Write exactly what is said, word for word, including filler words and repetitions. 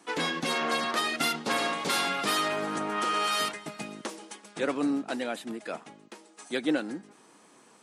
여러분 안녕하십니까? 여기는